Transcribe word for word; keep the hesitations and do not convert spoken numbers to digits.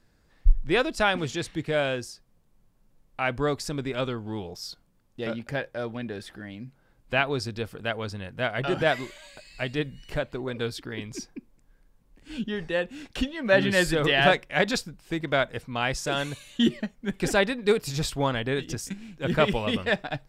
The other time was just because I broke some of the other rules. Yeah, uh, you cut a window screen. That was a different. That wasn't it. That I did uh. that. I did cut the window screens. You're dead. Can you imagine You're as so, a dad? Like, I just think about if my son, because yeah. I didn't do it to just one. I did it to a couple of them. Yeah.